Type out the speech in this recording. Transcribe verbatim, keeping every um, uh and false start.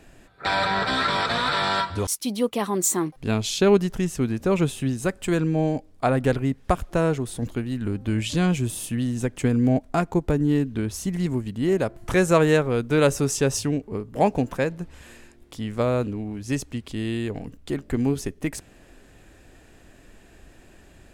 De Studio quarante-cinq. Bien, chères auditrices et auditeurs, je suis actuellement à la galerie Partage au centre-ville de Gien. Je suis actuellement accompagné de Sylvie Vauvilliers, la trésorière de l'association euh, Rencontre-Aide, qui va nous expliquer en quelques mots cette exposition.